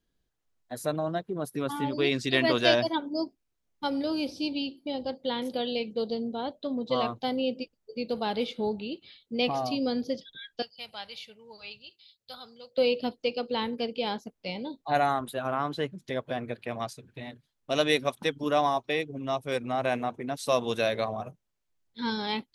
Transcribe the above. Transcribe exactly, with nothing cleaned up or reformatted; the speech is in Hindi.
ऐसा ना होना कि मस्ती मस्ती हाँ, में कोई इस पे इंसिडेंट हो वैसे जाए। अगर हम लोग हम लोग इसी वीक में अगर प्लान कर ले एक दो दिन बाद, तो मुझे हाँ लगता नहीं इतनी जल्दी तो बारिश होगी। नेक्स्ट ही हाँ मंथ से जहाँ तक है बारिश शुरू होएगी। तो हम लोग तो एक हफ्ते का प्लान करके आ सकते हैं ना। आराम से आराम से एक हफ्ते का प्लान करके हम आ सकते हैं। मतलब एक हफ्ते पूरा वहां पे घूमना फिरना रहना पीना सब हो जाएगा हमारा। हाँ